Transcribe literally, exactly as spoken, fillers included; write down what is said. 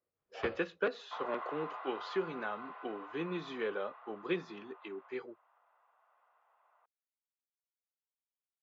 Cette espèce se rencontre au Suriname, au Venezuela, au Brésil et au Pérou.